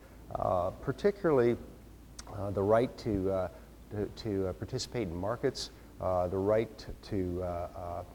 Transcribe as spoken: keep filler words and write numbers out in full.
uh, particularly uh, the right to, uh, to, to uh, participate in markets, uh, the right to uh, uh,